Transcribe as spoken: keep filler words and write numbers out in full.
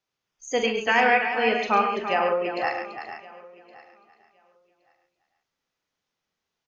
sitting directly atop the gallery deck.